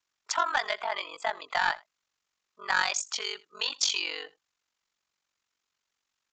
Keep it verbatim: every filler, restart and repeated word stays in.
처음 만날 때 하는 인사입니다. Nice to meet you.